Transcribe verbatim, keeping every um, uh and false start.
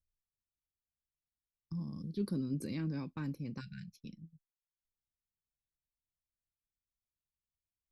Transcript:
哦，就可能怎样都要半天、大半天。